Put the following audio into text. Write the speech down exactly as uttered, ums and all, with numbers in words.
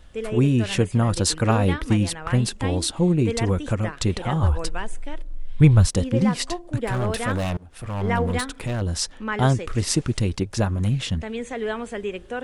We should not ascribe these principles wholly to a corrupted heart. We must at least account for them from almost careless and precipitate examination.